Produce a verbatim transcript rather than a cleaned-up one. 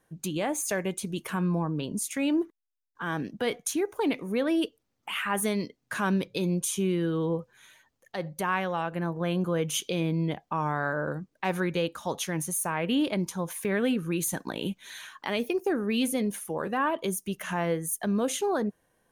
Dia started to become more mainstream. Um, but to your point, it really hasn't come into a dialogue and a language in our everyday culture and society until fairly recently. And I think the reason for that is because emotional